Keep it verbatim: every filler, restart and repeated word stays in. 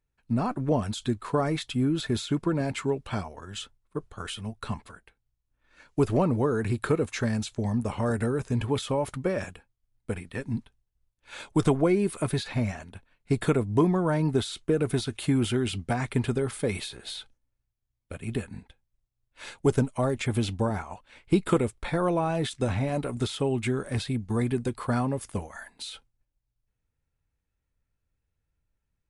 Not once did Christ use his supernatural powers for personal comfort. With one word, he could have transformed the hard earth into a soft bed, but he didn't. With a wave of his hand, he could have boomeranged the spit of his accusers back into their faces, but he didn't. With an arch of his brow, he could have paralyzed the hand of the soldier as he braided the crown of thorns.